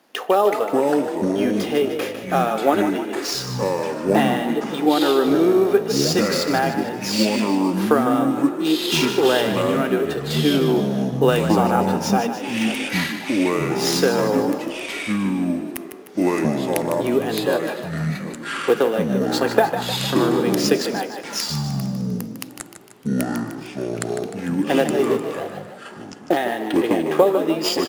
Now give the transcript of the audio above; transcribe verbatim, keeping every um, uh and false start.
twelve of them, you take uh, one of these, and you want to remove six magnets from each leg, and you want to do it to two legs on opposite sides of each other. So you end up with a leg that looks like that, from removing six magnets. And that's how you did that. And again, twelve of these,